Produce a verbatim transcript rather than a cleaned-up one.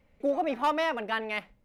กูก็มีพ่อแม่เหมือนกันไง